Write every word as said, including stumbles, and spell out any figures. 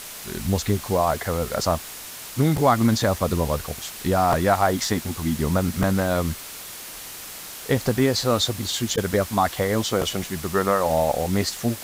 måske kunne, kan, altså, nogen kunne argumentere for, at det var rødt kors. Jeg, jeg har ikke set den på video, men, men øh, efter det, så, så synes jeg, det bliver for meget kaos, så jeg synes, vi begynder at, at miste fokus